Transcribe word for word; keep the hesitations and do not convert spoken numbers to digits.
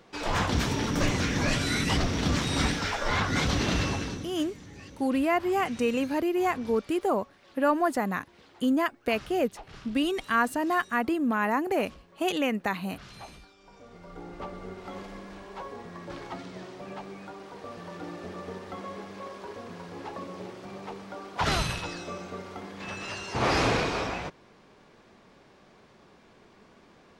ᱤᱧ ᱠᱩᱨᱤᱭᱟᱨ ᱨᱮᱭᱟᱜ ᱰᱮᱞᱤᱵᱷᱟᱨᱤ ᱨᱮᱭᱟᱜ ᱜᱚᱛᱤ ᱫᱚ ᱨᱚᱢᱚᱡᱟᱱᱟᱜ ᱾ ᱤᱧᱟᱹᱜ ᱯᱮᱠᱮᱡᱽ ᱵᱤᱱ ᱟᱸᱥ ᱟᱱᱟᱜ ᱟᱹᱰᱤ ᱢᱟᱲᱟᱝ ᱨᱮ ᱦᱮᱡ ᱞᱮᱱ ᱛᱟᱦᱮᱸ ᱾